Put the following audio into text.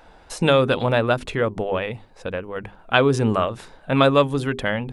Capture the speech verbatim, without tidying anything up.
"Know that when I left here a boy," said Edward, "I was in love, and my love was returned.